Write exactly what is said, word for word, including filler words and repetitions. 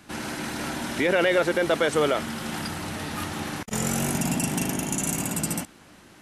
Tierra Negra setenta pesos, ¿verdad?